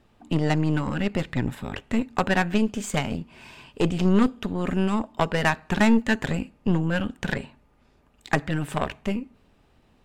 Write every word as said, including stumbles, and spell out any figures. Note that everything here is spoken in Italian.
il La minore per pianoforte, opera ventisei, ed il Notturno, opera trentatré, numero tre. Al pianoforte